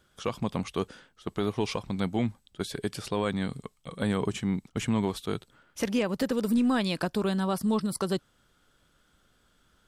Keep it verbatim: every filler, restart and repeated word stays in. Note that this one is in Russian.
к шахматам, что, что произошел шахматный бум. То есть эти слова, они, они очень, очень многого стоят. Сергей, а вот это вот внимание, которое на вас, можно сказать,